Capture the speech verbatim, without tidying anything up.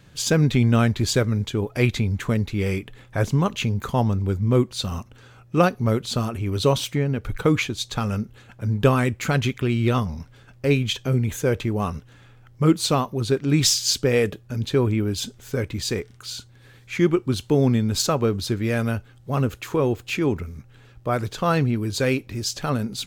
seventeen ninety-seven to eighteen twenty-eight has much in common with Mozart. Like Mozart, he was Austrian, a precocious talent, and died tragically young, aged only thirty-one. Mozart was at least spared until he was thirty-six. Schubert was born in the suburbs of Vienna, one of twelve children. By the time he was eight, his talents